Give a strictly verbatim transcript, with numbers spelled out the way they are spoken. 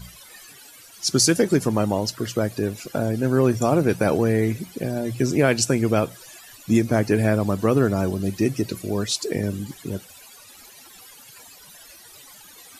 specifically from my mom's perspective, I never really thought of it that way because, uh, you know, I just think about the impact it had on my brother and I when they did get divorced. And, you know,